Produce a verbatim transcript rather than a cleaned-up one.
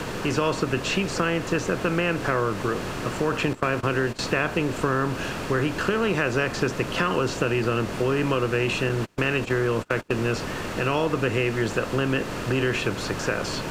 He's also the chief scientist at the Manpower Group, a Fortune five hundred staffing firm where he clearly has access to countless studies on employee motivation, managerial effectiveness, and all the behaviors that limit leadership success.